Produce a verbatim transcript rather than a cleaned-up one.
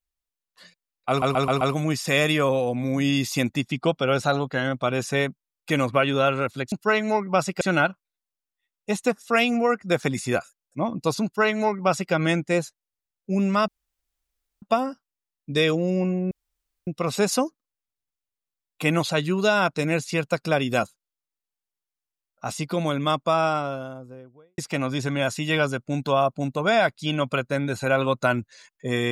algo, algo, algo muy serio o muy científico, pero es algo que a mí me parece que nos va a ayudar a reflexionar. Un framework básicamente, este framework de felicidad, ¿no? Entonces, un framework básicamente es un mapa de un proceso que nos ayuda a tener cierta claridad. Así como el mapa de Waze que nos dice, mira, si llegas de punto A a punto B, aquí no pretende ser algo tan... Eh,